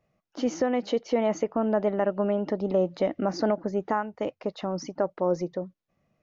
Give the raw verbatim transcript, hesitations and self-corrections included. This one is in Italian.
Ci sono eccezioni a seconda dell'argomento di legge, ma sono così tante che c'è un sito apposito.